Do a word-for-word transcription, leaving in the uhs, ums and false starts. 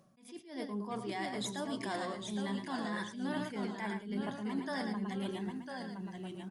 El municipio de Concordia está ubicado en la zona noroccidental del departamento de La Magdalena.